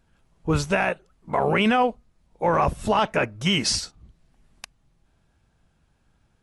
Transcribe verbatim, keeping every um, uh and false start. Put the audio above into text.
Was that Marino or a flock of geese?